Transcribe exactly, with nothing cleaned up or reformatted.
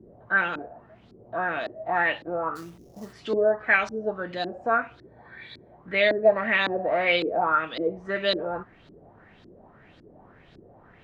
uh, uh, at um, Historic Houses of Odessa. They're going to have a um, exhibit on